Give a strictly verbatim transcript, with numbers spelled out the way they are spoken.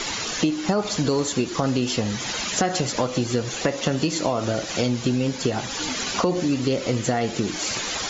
It helps those with conditions such as autism spectrum disorder and dementia cope with their anxieties.